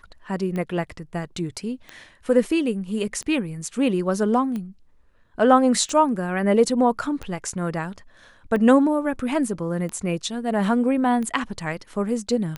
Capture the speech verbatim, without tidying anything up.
had he neglected that duty, for the feeling he experienced really was a longing. A longing stronger and a little more complex, no doubt, but no more reprehensible in its nature than a hungry man's appetite for his dinner.